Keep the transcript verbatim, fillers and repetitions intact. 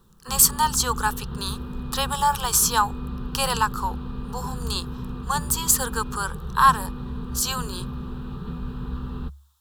national जिअ'ग्राफिकनि traveller लाइसियाव केरेलाखौ बुहुमनि मोनजि सोरगोफोर आरो जिउनि